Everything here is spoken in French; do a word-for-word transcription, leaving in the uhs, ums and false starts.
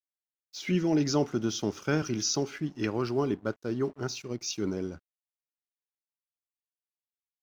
Suivant l'exemple de son frère, il s'enfuit et rejoint les bataillons insurrectionnels.